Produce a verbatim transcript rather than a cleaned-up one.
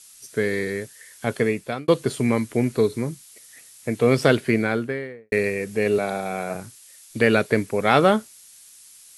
este, acreditando, te suman puntos, ¿no? Entonces al final de, de, de la, de la temporada,